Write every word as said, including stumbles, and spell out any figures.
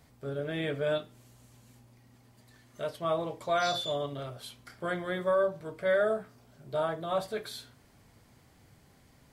But in any event, that's my little class on uh, spring reverb repair and diagnostics.